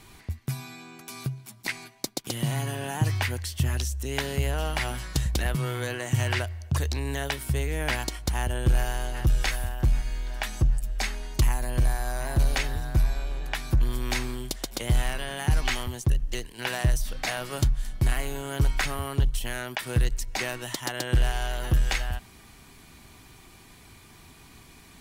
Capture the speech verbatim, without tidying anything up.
You had a lot of crooks try to steal your heart. Never really had luck, couldn't never figure out how to love. How to love. Mm, you had a lot of moments that didn't last forever. Now you in a corner trying to put it together. How to love.